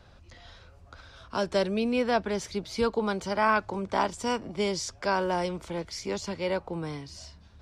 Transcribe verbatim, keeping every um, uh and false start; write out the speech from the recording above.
El termini de prescripció començarà a comptar-se des que la infracció s'haguera comès.